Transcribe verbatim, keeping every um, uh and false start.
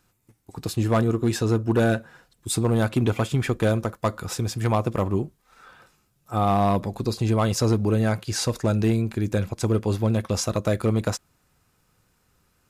pokud to snižování úrokových sazeb bude způsobeno nějakým deflačním šokem, tak pak si myslím, že máte pravdu. A pokud to snižování sazeb bude nějaký soft landing, kdy ta inflace bude pozvolně klesat a ta ekonomika